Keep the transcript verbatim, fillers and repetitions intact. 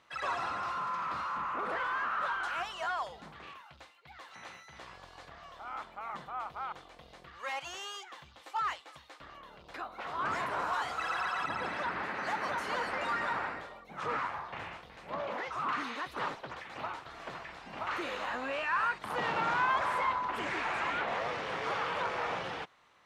K O! Ready? Fight! Come on! Level one! Level two! Get away, Oxygen!